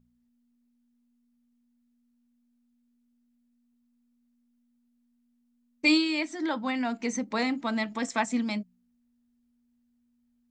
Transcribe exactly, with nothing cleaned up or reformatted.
Sí, eso es lo bueno, que se pueden poner pues fácilmente.